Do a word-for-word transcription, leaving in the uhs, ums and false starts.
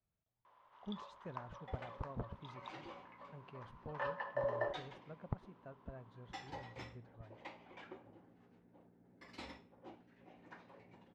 Consistirà a superar proves físiques en què es pose de manifest la capacitat per a exercir un lloc de treball.